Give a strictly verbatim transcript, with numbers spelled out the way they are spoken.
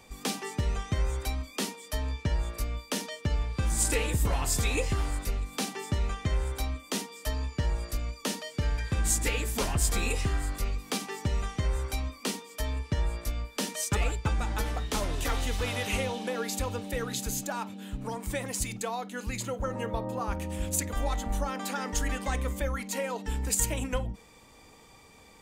Stay frosty. Stay frosty. Stay calculated Hail Marys, tell them fairies to stop. Wrong fantasy, dog, your league's nowhere near my block. Sick of watching prime time treated like a fairy tale. This ain't no